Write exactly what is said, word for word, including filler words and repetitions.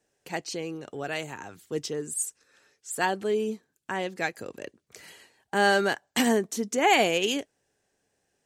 catching what I have, which is, sadly, I have got COVID. Um, today,